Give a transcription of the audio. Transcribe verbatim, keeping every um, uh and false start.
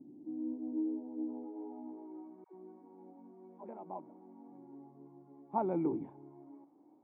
Forget about them. Hallelujah.